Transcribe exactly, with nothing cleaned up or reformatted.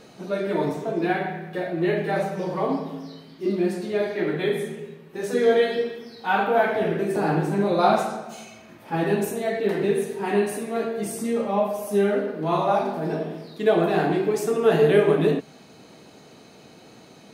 त्यसलाई के भन्छ त net net cash flow from investing activities. त्यसै गरी अर्को एक्टिभिटी छ हामीसँग last financing activities. फाइनान्सिङमा issue of share एक लाख हैन, किनभने हामी क्वेशनमा हेर्यौ भने